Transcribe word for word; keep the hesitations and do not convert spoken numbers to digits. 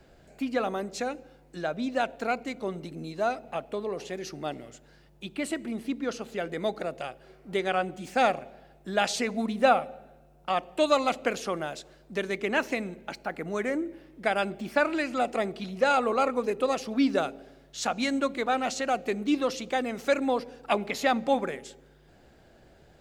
Castilla-La Mancha, la vida trate con dignidad a todos los seres humanos y que ese principio socialdemócrata de garantizar la seguridad a todas las personas, desde que nacen hasta que mueren, garantizarles la tranquilidad a lo largo de toda su vida, sabiendo que van a ser atendidos si caen enfermos, aunque sean pobres,